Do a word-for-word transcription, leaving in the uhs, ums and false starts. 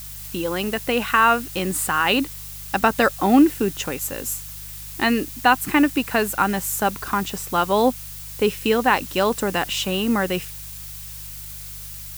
feeling that they have inside about their own food choices. And that's kind of because on this subconscious level, they feel that guilt or that shame, or they